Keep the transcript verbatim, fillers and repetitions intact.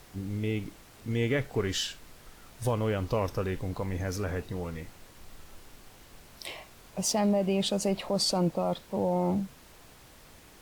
még, még ekkor is van olyan tartalékunk, amihez lehet nyúlni. A szenvedés az egy hosszantartó